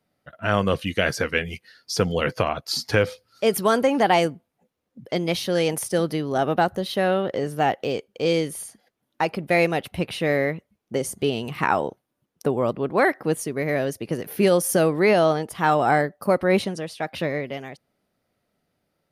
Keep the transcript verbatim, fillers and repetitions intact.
I don't know if you guys have any similar thoughts. Tiff? It's one thing that I initially and still do love about the show is that it is, I could very much picture this being how the world would work with superheroes because it feels so real and it's how our corporations are structured and our